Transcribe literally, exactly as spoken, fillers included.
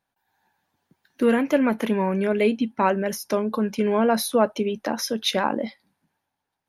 Durante il matrimonio Lady Palmerston continuò la sua attività sociale.